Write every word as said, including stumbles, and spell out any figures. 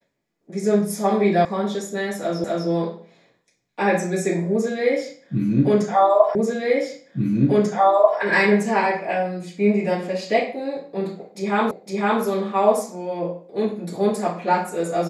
Wie so ein Zombie der Consciousness, also, also halt so ein bisschen gruselig mhm. und auch gruselig mhm. und auch an einem Tag ähm, spielen die dann Verstecken und die haben, die haben so ein Haus, wo unten drunter Platz ist, also